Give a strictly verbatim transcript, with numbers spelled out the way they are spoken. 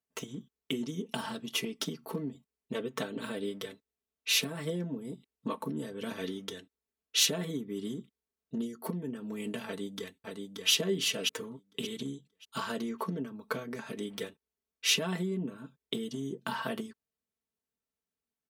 eri aha bicweka ikumi na bitaano ahari igana. Shaaha emwe makumi abiri ahari igana. Shaaha ibiri n'ikumi na mwenda ahari igana. Shaaha ishatu eri ahari ikumi na mukaaga ahari igana. Shaaha ina eri ahari